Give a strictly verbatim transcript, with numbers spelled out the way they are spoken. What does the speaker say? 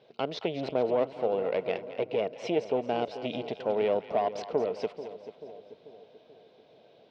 I'm just going to use my work folder again. Again, C S Go Maps, D E tutorial, props, corrosive.